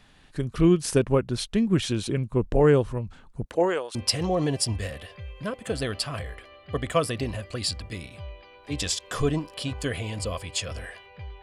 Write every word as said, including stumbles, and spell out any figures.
concludes that what distinguishes incorporeal from corporeal... Ten more minutes in bed, not because they were tired, or because they didn't have places to be. They just couldn't keep their hands off each other.